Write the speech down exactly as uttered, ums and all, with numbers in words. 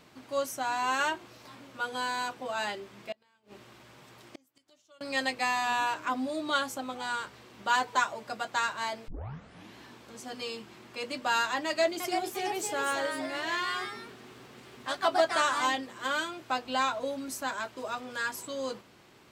ko sa mga kuan kanang institusyon nga naga-amuma sa mga bata o kabataan. Unsa ni kay di ba ana gani si Jose Rizal nga ang kabataan ang paglaom sa ato ang nasud.